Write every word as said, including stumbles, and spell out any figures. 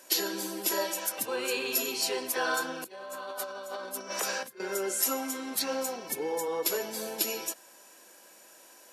正在回旋荡漾，歌颂着我们的